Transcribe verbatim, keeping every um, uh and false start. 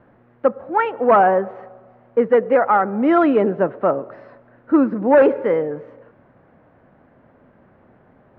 The point was, is that there are millions of folks whose voices